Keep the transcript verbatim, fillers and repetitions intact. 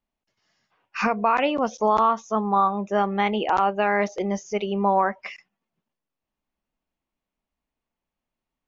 Her body was lost among the many others in the city morgue.